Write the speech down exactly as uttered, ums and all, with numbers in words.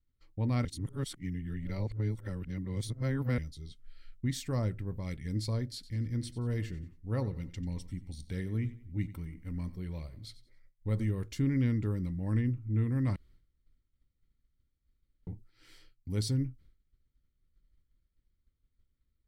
While not as advances, we strive to provide insights and inspiration relevant to most people's daily, weekly, and monthly lives. Whether you're tuning in during the morning, noon, or night, listen,